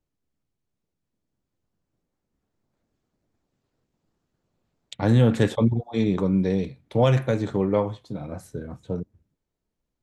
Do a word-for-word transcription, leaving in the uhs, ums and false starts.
아니요, 제 전공이 이건데 동아리까지 그걸로 하고 싶진 않았어요. 저는